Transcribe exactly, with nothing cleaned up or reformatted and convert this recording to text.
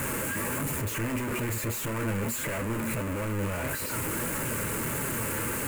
The stranger placed his sword in its scabbard and one relaxed.